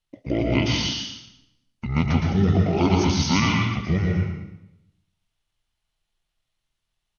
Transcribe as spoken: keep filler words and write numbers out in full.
معرفش إن أنت تكون عارف إزاي تكون